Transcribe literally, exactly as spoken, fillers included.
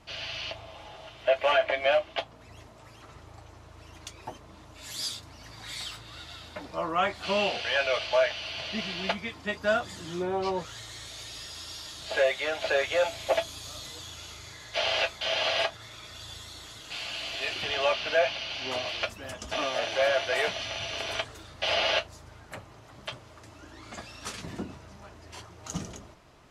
Hey, flying, pick me up. All right, Cole. Riendo, it's Mike. You can, will you get picked up? No. Say again, say again. Any luck today? Well, it's bad. Oh, it's bad, are you?